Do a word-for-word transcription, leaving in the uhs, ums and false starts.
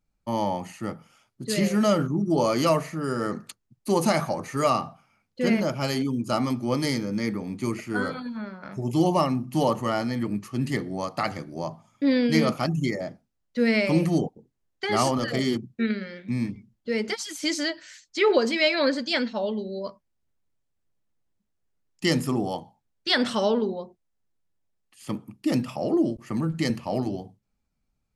哦，是。其实对呢，如果要是做菜好吃啊，真对，的还得用咱们国内的那种，就是啊，土作坊做出来那种纯铁锅、大铁锅，那个嗯，含铁丰对，富，但是然后呢可以，嗯，嗯，对，但是其实其实我这边用的是电陶炉，电磁炉，电陶炉。什么电陶炉？什么是电陶炉？